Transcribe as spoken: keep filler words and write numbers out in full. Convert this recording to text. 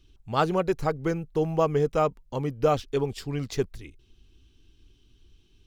মাঝমাঠে থাকবেন তোম্বা মেহতাব, অমিত দাস এবং সুনীল ছেত্রী